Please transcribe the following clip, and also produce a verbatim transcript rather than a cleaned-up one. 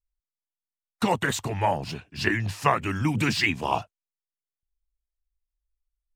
Quand est-ce qu'on mange? J'ai une faim de loup de givre.